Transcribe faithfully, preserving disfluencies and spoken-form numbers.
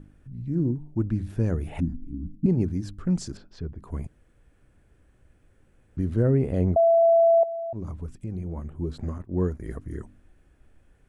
"You would be very happy with any of these princes," said the queen. "Be very angry in love with anyone who is not worthy of you."